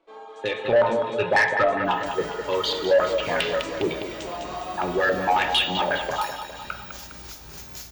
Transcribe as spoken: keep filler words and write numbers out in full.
They formed the background of the post-war carrier fleet and were much modified.